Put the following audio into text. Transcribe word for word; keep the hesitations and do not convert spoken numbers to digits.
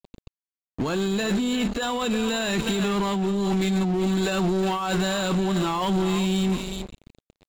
والذي تولى كبره منهم له عذاب عظيم.